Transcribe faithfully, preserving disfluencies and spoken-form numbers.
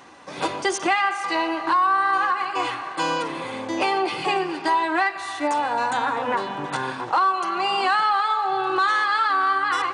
Just cast an eye in his direction. Oh, me, oh.